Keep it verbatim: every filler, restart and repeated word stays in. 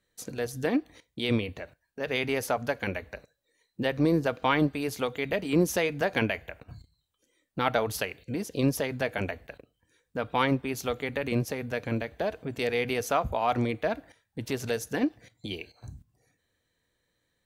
less than a meter, the radius of the conductor. That means the point P is located inside the conductor, not outside. It is inside the conductor. The point P is located inside the conductor with a radius of r meter, which is less than a.